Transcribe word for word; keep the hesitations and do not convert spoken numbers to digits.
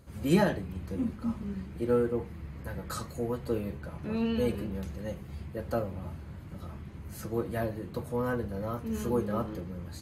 リアルにというか、いろいろなんか加工というか、まあ、メイクによってねやったのがなんかすごいやるとこうなるんだなってすごいなって思いました。